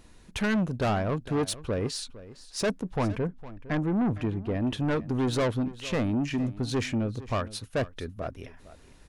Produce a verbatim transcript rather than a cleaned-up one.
Turn the dial to its place, set the pointer, and removed it again to note the resultant change in the position of the parts affected by the act.